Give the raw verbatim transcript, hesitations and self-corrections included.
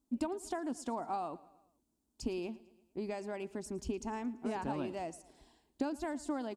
don't start a store. Oh, tea. Are you guys ready for some tea time? I'm yeah. going to tell you this. Don't start a store like